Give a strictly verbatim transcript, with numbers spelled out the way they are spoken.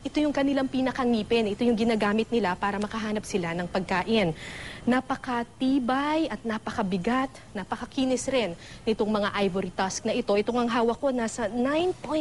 Ito yung kanilang pinakangipin. Ito yung ginagamit nila para makahanap sila ng pagkain. Napakatibay at napakabigat, napakakinis rin nitong mga ivory tusk na ito. Itong ang hawak ko, nasa nine point